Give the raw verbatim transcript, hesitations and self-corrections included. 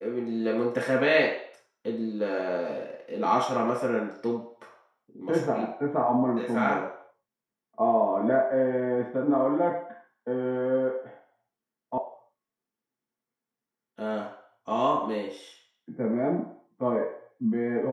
المنتخبات ال العشرة مثلًا الtop تسعة، المشهورين، تسعة هم اللي top آه. تسعة؟ آه، لأ استنى أقول لك آآ آه. آه، آه، ماشي. تمام، طيب ب